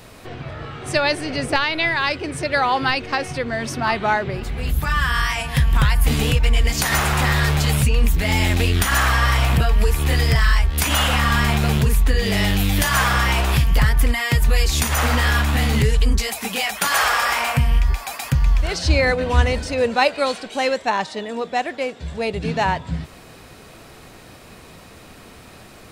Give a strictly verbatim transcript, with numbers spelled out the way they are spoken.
So as a designer, I consider all my customers my Barbie. We fry, price of living in a Chinatown just seems very high, but we still like T I, but we still let fly. Downtowners we're shooting up and looting just to get by. This year we wanted to invite girls to play with fashion, and what better day, way to do that